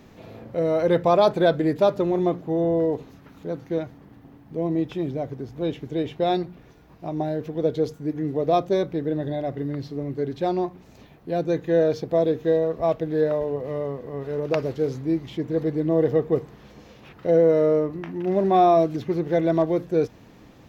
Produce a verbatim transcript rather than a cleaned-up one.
reparat, reabilitat în urmă cu, cred că, două mii cinci, dacă de doisprezece treisprezece ani. Am mai făcut acest încă o dată, pe vremea când era prim-ministru domnul Tăricianu. Iată că se pare că apele au erodat acest dig și trebuie din nou refăcut. În urma discuției pe care le-am avut,